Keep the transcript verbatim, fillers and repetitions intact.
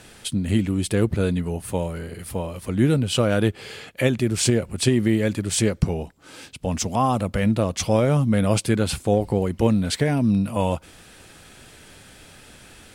sådan helt ude i stavepladeniveau for, øh, for, for lytterne, så er det alt det, du ser på tv, alt det, du ser på sponsorater, bander og trøjer, men også det, der foregår i bunden af skærmen, og